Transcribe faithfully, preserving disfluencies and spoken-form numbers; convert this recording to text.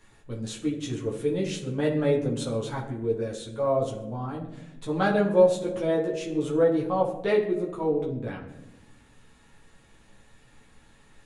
When the speeches were finished, the men made themselves happy with their cigars and wine, till Madame Voss declared that she was already half dead with the cold and damp.